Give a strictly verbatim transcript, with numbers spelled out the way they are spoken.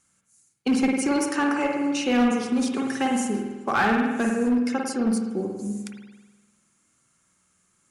Infektionskrankheiten scheren sich nicht um Grenzen, vor allem bei hohen Migrationsquoten.